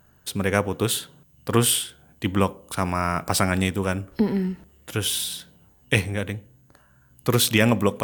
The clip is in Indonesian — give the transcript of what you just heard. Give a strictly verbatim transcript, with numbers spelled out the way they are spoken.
Terus mereka putus, terus diblok sama pasangannya itu kan. Mm-mm. Terus eh enggak ding. Terus dia ngeblok